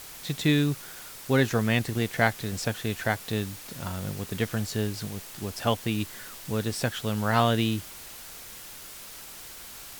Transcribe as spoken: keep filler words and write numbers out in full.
to two, what is romantically attracted and sexually attracted, um, and what the difference is, what, what's healthy, what is sexual immorality.